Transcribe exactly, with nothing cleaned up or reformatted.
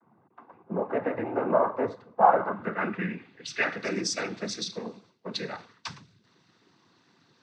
Located in the northwest part of the country, its capital is San Francisco, Gotera.